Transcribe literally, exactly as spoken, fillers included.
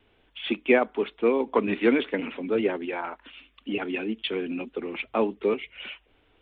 sí que ha puesto condiciones que en el fondo ya había, ya había dicho en otros autos,